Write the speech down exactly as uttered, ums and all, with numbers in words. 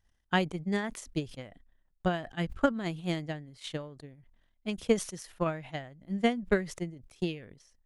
I did not speak it, but I put my hand on his shoulder and kissed his forehead and then burst into tears.